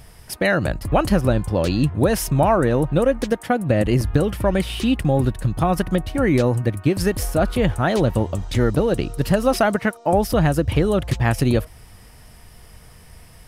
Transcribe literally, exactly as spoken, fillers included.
Experiment. One Tesla employee, Wes Morrill, noted that the truck bed is built from a sheet-molded composite material that gives it such a high level of durability. The Tesla Cybertruck also has a payload capacity of